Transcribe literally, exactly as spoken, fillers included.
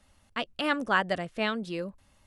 I am glad that I found you.